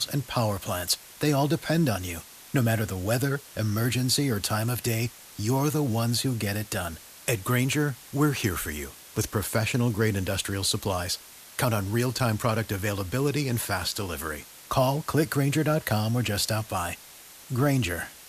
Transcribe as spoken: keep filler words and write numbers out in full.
and power plants, they all depend on you. No matter the weather, emergency, or time of day, you're the ones who get it done. At Grainger, we're here for you with professional-grade industrial supplies. Count on real-time product availability and fast delivery. Call, click Grainger dot com, or just stop by. Grainger,